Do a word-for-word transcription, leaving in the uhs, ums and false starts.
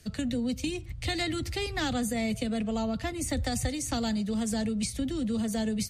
کردووتی کە لە لووتکەی ناڕەزایەتیە بەربڵاوەکانی سەرتاسەری ساڵانی دوو هەزار و بیست و دوو و دوو هەزار و بیست